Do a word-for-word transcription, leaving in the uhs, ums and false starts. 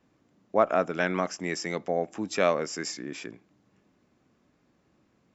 what are the landmarks near Singapore Foochow Association